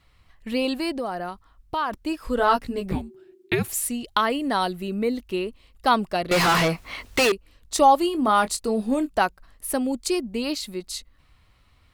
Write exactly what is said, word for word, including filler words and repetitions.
railway ਦੁਆਰਾ ਭਾਰਤੀ ਖ਼ੁਰਾਕ ਨਿਗਮ ਐੱਫ਼ ਸੀ ਆਈ ਨਾਲ ਵੀ ਮਿਲ ਕੇ ਕੰਮ ਕਰ ਰਿਹਾ ਹੈ ਤੇ ਚੌਵੀ ਮਾਰਚ ਤੋਂ ਹੁਣ ਤੱਕ ਸਮੁੱਚੇ ਦੇਸ਼ ਵਿੱਚ